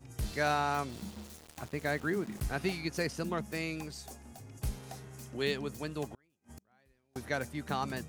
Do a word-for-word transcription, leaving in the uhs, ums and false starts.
I think, um, I think I agree with you. I think you could say similar things with with Wendell Green, right? We've got a few comments